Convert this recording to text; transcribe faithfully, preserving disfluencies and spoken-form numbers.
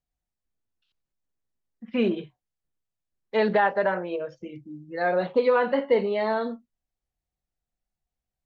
Sí, el gato era mío, sí, sí. La verdad es que yo antes tenía,